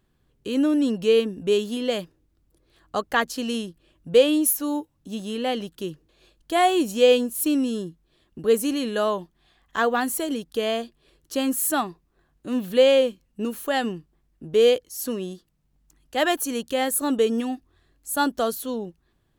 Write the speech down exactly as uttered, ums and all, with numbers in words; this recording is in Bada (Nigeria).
Inu ningem behile okachili behisu yiyilelike keivien sini brezililo awanselike tiensan mvle nufuem be sui kebetilike sanbenyu santosu